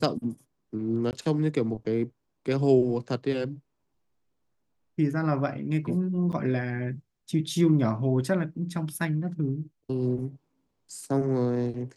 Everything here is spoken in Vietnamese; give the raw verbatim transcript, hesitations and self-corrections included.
rộng. Ừ, nó trông như kiểu một cái cái hồ thật đấy em. Thì ra là vậy, nghe cũng gọi là chiêu chiêu nhỏ, hồ chắc là cũng trong xanh các thứ. Ừ. Xong rồi